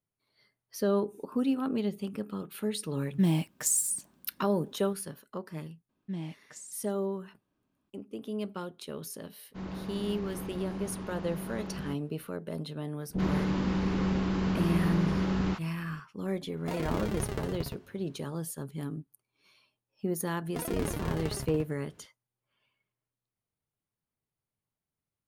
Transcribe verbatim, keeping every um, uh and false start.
So, who do you want me to think about first, Lord? Mix. Oh, Joseph. Okay. Mix. So, in thinking about Joseph, he was the youngest brother for a time before Benjamin was born. And yeah, Lord, you're right. All of his brothers were pretty jealous of him. He was obviously his father's favorite.